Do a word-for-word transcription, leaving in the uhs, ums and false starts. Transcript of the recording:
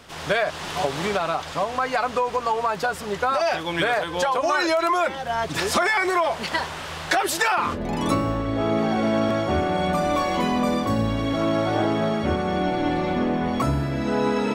네, 어, 우리나라 정말 이 아름다운 곳 너무 많지 않습니까? 네, 최고입니다. 네. 최고. 자, 올 여름은 서해안으로 갑시다!